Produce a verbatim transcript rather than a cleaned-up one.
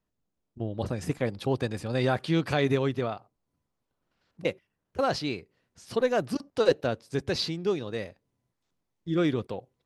もうまさに世界の頂点ですよね、野球界でおいては。で、ただし、それがずっとやったら絶対しんどいので、いろいろと。